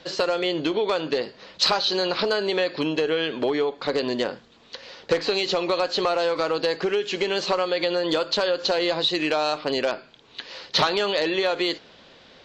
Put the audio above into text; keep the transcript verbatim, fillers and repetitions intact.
사람이 누구간데 사시는 하나님의 군대를 모욕하겠느냐. 백성이 전과 같이 말하여 가로되 그를 죽이는 사람에게는 여차여차히 하시리라 하니라. 장형 엘리압이